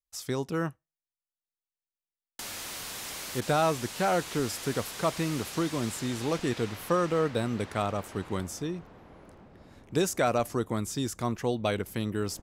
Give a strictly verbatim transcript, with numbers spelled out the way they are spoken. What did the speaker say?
filter. It has the characteristic of cutting the frequencies located further than the cutoff frequency. This cutoff frequency is controlled by the fingers